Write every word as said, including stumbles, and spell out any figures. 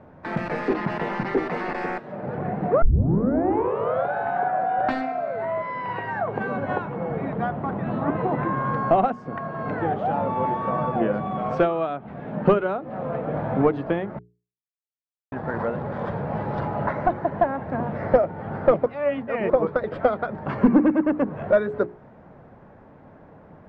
Awesome. Get a shot of what he thought. Yeah. So, uh, hood up. What'd you think? For your brother. Oh my God. That is the